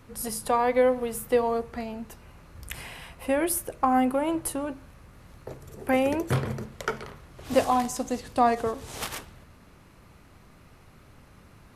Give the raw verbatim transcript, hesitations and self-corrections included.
this tiger with the oil paint. First, I'm going to paint the eyes of the tiger.